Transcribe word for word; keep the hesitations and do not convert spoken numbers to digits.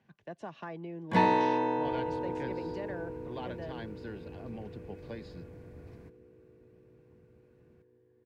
That's a high noon lunch. Well, that's Thanksgiving dinner. A lot of then... times there's uh, multiple places.